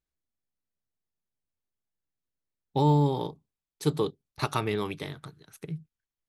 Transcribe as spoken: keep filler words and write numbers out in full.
おー、ちょっと高めのみたいな感じなんですかね。